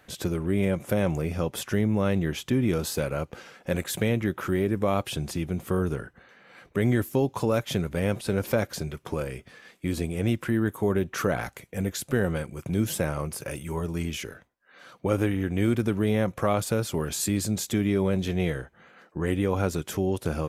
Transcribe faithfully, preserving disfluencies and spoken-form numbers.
to the Reamp family help streamline your studio setup and expand your creative options even further. Bring your full collection of amps and effects into play using any pre-recorded track and experiment with new sounds at your leisure. Whether you're new to the Reamp process or a seasoned studio engineer, Radial has a tool to help